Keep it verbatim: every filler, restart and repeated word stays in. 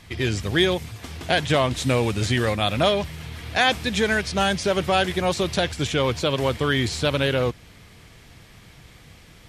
is the real. At Jon Snow with a zero, not an O. At Degenerates nine seven five. You can also text the show at seven one three, seven eight zero